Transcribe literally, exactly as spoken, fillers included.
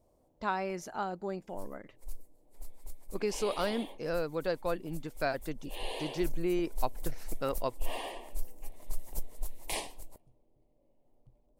ties uh, going forward? Okay, so I am uh, what I call indefatigably opti- uh, op-